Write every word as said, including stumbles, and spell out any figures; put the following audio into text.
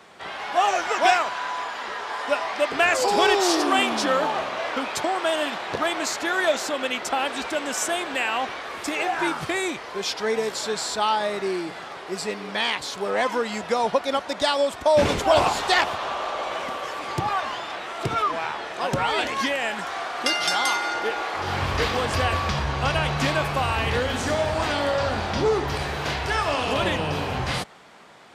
Oh, look out! The, the masked hooded stranger who tormented Rey Mysterio so many times has done the same now to M V P. The Straight Edge Society is in mass wherever you go, hooking up the gallows pole, the twelfth step. One, two. Wow. All right. Again. Good job. It, it was that unidentified. Here's your winner, Luke Gallows.